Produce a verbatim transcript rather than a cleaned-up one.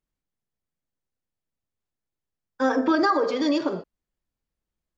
呃，不，那我觉得你很